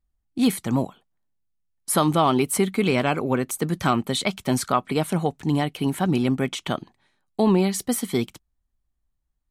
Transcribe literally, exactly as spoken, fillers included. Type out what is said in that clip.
Giftermål. Som vanligt cirkulerar årets debutanters äktenskapliga förhoppningar kring familjen Bridgerton, och mer specifikt